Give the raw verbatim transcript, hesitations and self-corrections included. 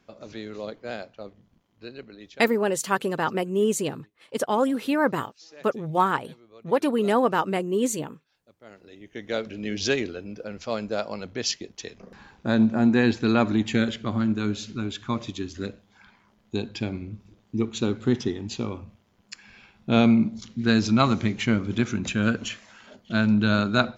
a view like that. I've deliberately changed. Everyone is talking about magnesium. It's all you hear about. But why? What do we know about magnesium? Apparently, you could go to New Zealand and find that on a biscuit tin. And and there's the lovely church behind those those cottages that that um, look so pretty and so on. Um, there's another picture of a different church, and uh, that